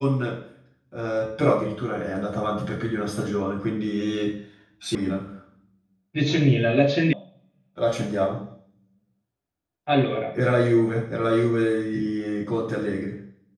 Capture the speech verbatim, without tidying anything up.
Con, eh, però addirittura è andata avanti per più di una stagione, quindi sì, Milan. dieci Milan, l'accendiamo. La accendiamo. Allora, Era la Juve, era la Juve di Conte Allegri.